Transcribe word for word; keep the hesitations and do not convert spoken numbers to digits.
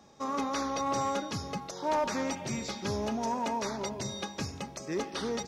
হবে কি সময় দেখে